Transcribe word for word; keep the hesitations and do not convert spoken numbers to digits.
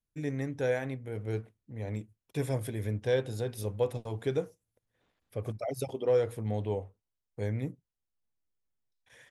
لي ان انت يعني ب... ب... يعني بتفهم في الايفنتات ازاي تظبطها وكده. فكنت عايز اخد رايك في الموضوع. فاهمني؟